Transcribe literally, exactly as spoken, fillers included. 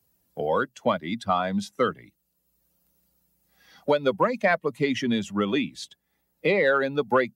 or twenty times thirty. When the brake application is released, air in the brake